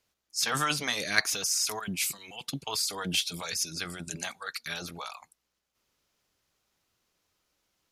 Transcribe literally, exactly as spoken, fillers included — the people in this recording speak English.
Servers may access storage from multiple storage devices over the network as well.